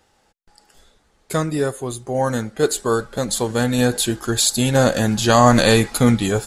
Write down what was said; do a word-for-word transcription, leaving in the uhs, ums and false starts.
Cundieff was born in Pittsburgh, Pennsylvania to Christina and John A. Cundieff.